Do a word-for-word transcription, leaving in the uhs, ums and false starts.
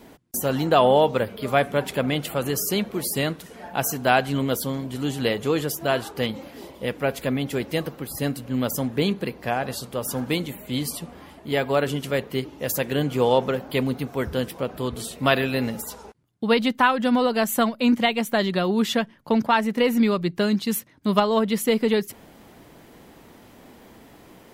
essa linda obra que vai praticamente fazer cem por cento a cidade em iluminação de luz de L E D. Hoje a cidade tem é, praticamente oitenta por cento de iluminação bem precária, situação bem difícil, e agora a gente vai ter essa grande obra que é muito importante para todos marilenenses. O edital de homologação entregue à cidade gaúcha, com quase treze mil habitantes, no valor de cerca de oitocentos